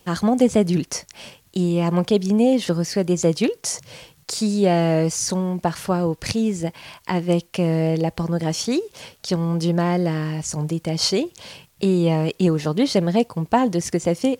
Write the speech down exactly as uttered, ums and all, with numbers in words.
rarement des adultes. Et à mon cabinet, je reçois des adultes qui euh, sont parfois aux prises avec euh, la pornographie, qui ont du mal à s'en détacher. Et, euh, et aujourd'hui, j'aimerais qu'on parle de ce que ça fait